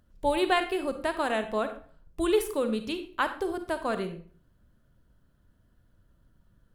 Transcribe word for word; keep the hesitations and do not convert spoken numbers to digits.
পরিবারকে হত্যা করার পর পুলিশ কর্মীটি আত্মহত্যা করেন।